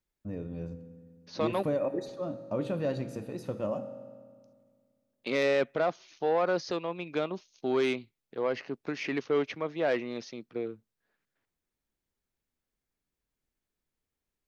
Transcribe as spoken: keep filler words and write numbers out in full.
Maneiro mesmo. Só E não foi a última, a última viagem que você fez? Foi pra lá? é para fora, se eu não me engano, foi. Eu acho que pro Chile foi a última viagem, assim, pra...